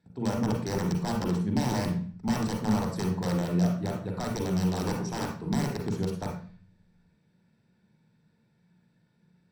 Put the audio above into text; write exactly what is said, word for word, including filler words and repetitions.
tulee uudet kierrokset kansallismi mieleen, mahdolliset nuoret silkoilee ja, ja, ja kaikilla meillä on joku salattu merkitys, josta